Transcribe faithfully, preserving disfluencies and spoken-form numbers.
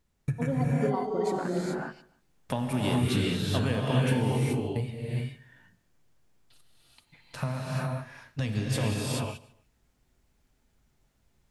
帮助他自己老婆是吧？帮助颜值啊，不对，帮助哎，他那个叫